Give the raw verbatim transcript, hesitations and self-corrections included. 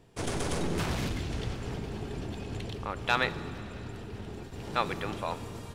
Oh, damn it. That'll be done for.